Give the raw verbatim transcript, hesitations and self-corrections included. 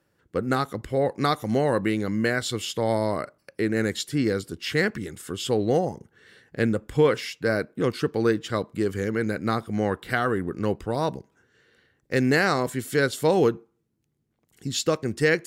But Nakamura being a massive star in N X T as the champion for so long, and the push that, you know, Triple H helped give him and that Nakamura carried with no problem. And now, if you fast forward, he's stuck in tag